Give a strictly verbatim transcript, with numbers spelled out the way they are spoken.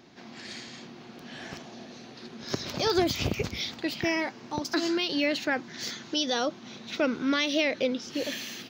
Ew, there's hair, there's hair also in my ears from me though, from my hair in here.